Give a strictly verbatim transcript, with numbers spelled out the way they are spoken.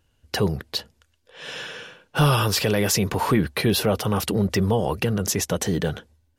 Tungt. Ah, han ska läggas in på sjukhus för att han haft ont i magen den sista tiden.